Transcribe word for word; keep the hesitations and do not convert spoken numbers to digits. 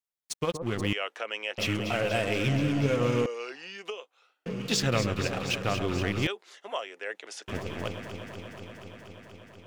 spot where we are coming at you live. Just head on over to Chicago Radio, and while you're there, give us a quick like.